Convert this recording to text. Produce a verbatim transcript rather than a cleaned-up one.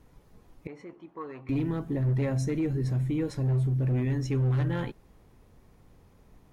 Ese tipo de clima plantea serios desafíos a la supervivencia humana